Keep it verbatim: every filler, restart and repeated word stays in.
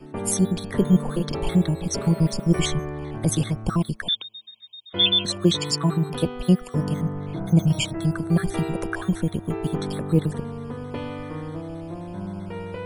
It seemed he couldn't quite depend on his own resolution, as he had thought he could. He wished his arm would get painful again, and then he should think of nothing but the comfort it would be to get rid of it.